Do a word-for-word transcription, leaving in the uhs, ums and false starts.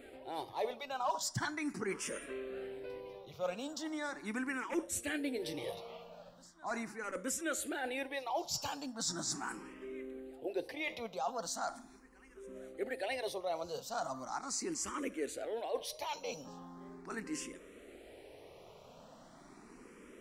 Uh, I will be an outstanding preacher. If you are an engineer, you will be an outstanding engineer. Or if you are a businessman, you will be an outstanding businessman. Unga creativity our sir. Eppadi Kalaigara solra vandu sir அவர் அரசியல் சாணக்கியர் sir, outstanding politician.